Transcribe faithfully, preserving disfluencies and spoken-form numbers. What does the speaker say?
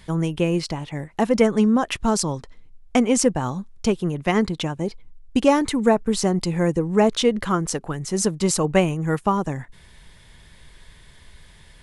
only gazed at her, evidently much puzzled, and Isabel, taking advantage of it, began to represent to her the wretched consequences of disobeying her father.